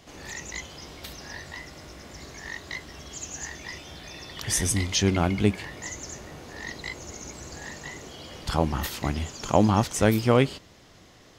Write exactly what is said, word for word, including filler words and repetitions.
Ist das nicht ein schöner Anblick? Traumhaft, Freunde. Traumhaft, sage ich euch.